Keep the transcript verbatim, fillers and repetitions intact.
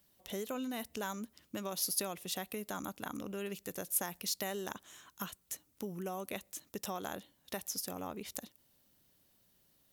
payrollen är ett land men var socialförsäkrad i ett annat land. Och då är det viktigt att säkerställa att bolaget betalar rätt sociala avgifter.